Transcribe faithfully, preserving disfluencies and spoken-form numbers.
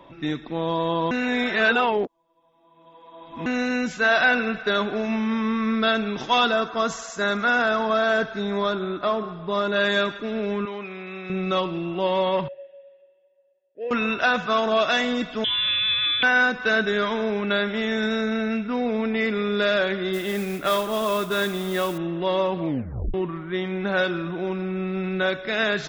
لو سألتهم من خلق السماوات والأرض ليقولن الله قل أفرأيتم ما تدعون من دون الله إن أرادني الله ضر هل هن كاشفات